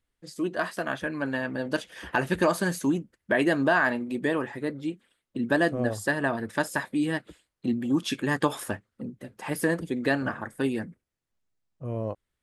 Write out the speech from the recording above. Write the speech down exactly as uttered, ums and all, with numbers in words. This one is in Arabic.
السويد احسن عشان ما ن- ما نقدرش. على فكره اصلا السويد بعيدا بقى عن الجبال والحاجات دي، البلد اه. نفسها لو هتتفسح فيها، البيوت شكلها تحفه، انت بتحس ان انت في الجنه حرفيا. اه.